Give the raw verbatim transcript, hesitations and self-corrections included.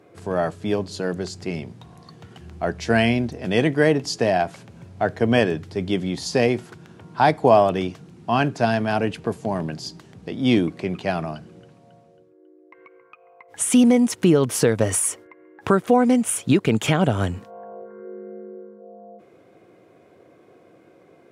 for our field service team. Our trained and integrated staff are committed to give you safe, high-quality, on-time outage performance that you can count on. Siemens Field Service. Performance you can count on.